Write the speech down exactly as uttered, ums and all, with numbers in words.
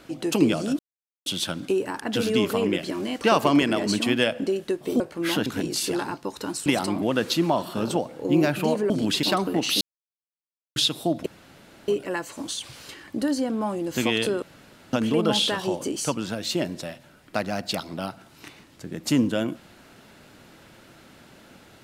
重要的支撑，这是第一方面。第二方面呢，我们觉得是很强，两国的经贸合作应该说互补性、相互是互补。这个很多的时候，特别是在现在大家讲的这个竞争。